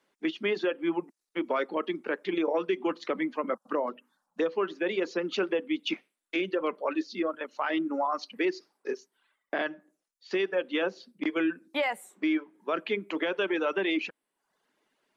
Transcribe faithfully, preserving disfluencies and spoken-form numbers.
which means that we would be boycotting practically all the goods coming from abroad. Therefore, it's very essential that we change our policy on a fine, nuanced basis and say that, yes, we will yes. be working together with other Asian